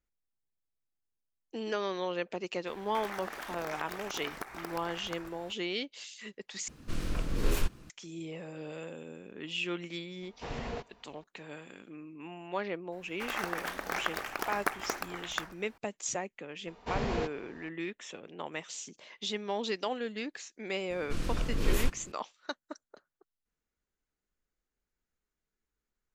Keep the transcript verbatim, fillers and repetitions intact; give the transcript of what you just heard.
Non, non, non, j'aime pas les cadeaux. Moi, on m'offre euh, à manger. Moi, j'aime manger. Tout ce qui est euh, joli. Donc, euh, moi, j'aime manger. Je j'aime pas tout ce qui est. J'aime même pas de sac. euh, J'aime pas le, le luxe. Non, merci. J'aime manger dans le luxe, mais euh, porter du luxe, non.